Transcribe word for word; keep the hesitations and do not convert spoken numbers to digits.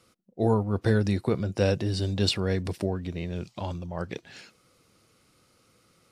or repair the equipment that is in disarray before getting it on the market.